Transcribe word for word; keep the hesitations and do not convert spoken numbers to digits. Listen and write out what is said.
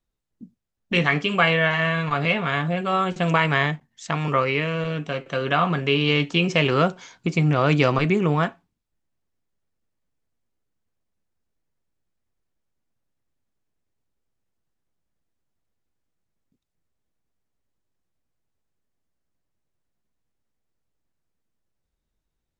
Đi thẳng chuyến bay ra ngoài Huế, mà Huế có sân bay mà, xong rồi ờ, từ từ đó mình đi chuyến xe lửa. Cái chuyến nữa giờ mới biết luôn á.